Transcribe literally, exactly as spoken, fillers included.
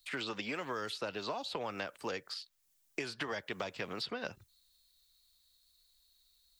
Masters of the Universe, that is also on Netflix, is directed by Kevin Smith.